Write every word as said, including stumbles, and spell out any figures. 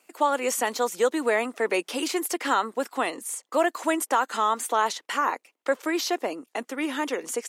Quality essentials you'll be wearing for vacations to come with Quince. Go to quince.com slash pack for free shipping and three sixty-five